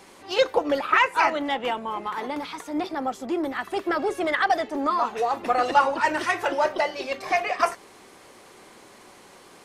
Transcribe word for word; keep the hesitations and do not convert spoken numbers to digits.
ايكم من الحسن. او النبي يا ماما، قال لي انا حاسه ان احنا مرصودين من عفريت مجوسي من عبده النار. الله اكبر الله، انا خايفه الواد ده اللي يتحرق اصلا.